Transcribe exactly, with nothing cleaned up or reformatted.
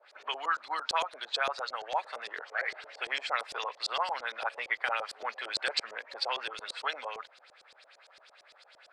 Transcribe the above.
But we're we're talking because Childs has no walks on the year. Right. So he was trying to fill up the zone, and I think it kind of went to his detriment because Jose was in swing mode.